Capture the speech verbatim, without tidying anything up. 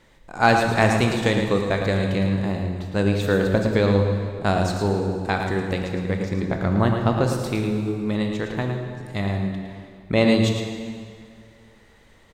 As as things are starting to close back down again, and at least for Spencerville uh, school after Thanksgiving break is going to be back online, help us to manage our time and manage